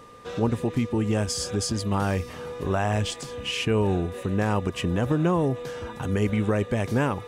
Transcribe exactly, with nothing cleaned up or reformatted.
Wonderful people, yes, this is my last show for now, but you never know. I may be right back. Now,